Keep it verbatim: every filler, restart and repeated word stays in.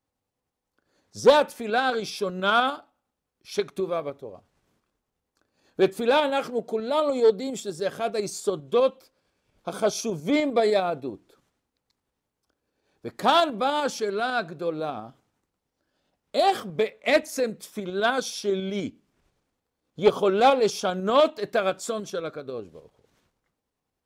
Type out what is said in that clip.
זה התפילה הראשונה שכתובה בתורה. ותפילה אנחנו כולנו יודעים שזה אחד היסודות החשובים ביהדות. וכאן באה השאלה הגדולה, איך בעצם תפילה שלי יכולה לשנות את הרצון של הקדוש ברוך הוא?